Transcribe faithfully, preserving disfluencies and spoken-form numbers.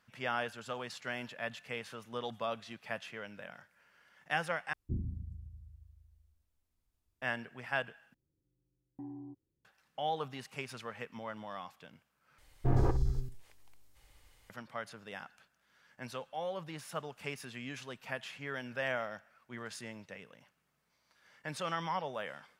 A P Is, there's always strange edge cases, little bugs you catch here and there. As our and we had all of these cases were hit more and more often. Different parts of the app. And so all of these subtle cases you usually catch here and there, we were seeing daily. And so in our model layer,